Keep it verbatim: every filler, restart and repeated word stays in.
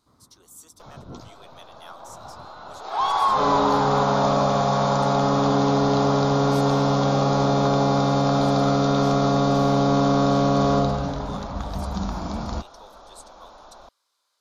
to a systematic review and meta-analysis, which